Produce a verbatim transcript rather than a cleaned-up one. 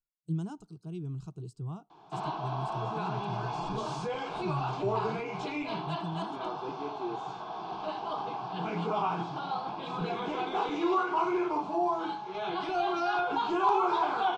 المناطق القريبة من خط الاستواء تستقبل مستوى